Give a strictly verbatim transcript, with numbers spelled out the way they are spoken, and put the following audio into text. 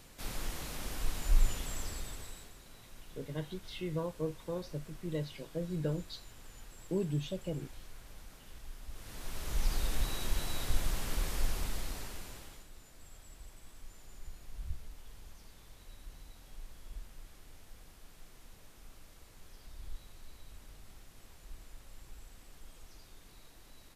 Le graphique suivant reprend sa population résidente au de chaque année.